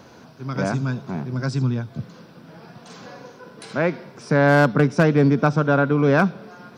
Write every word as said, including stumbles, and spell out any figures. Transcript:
Terima kasih, ya. Nah. Terima kasih Mulia. Baik, saya periksa identitas saudara dulu ya.